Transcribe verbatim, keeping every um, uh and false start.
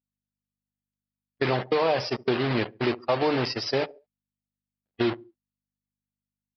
Et l'on ferait à cette ligne tous les travaux nécessaires. deux.